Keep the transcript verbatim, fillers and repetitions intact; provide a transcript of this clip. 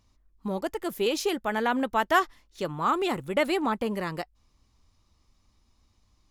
முகத்துக்கு ஃபேஷியல் பண்ணலாம்னு பாத்தா என் மாமியார் விடவே மாட்டேங்கறாங்க.